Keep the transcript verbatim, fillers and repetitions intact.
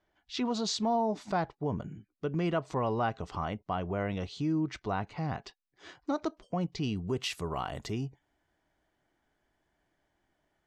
She was a small, fat woman, but made up for a lack of height by wearing a huge black hat, not the pointy witch variety,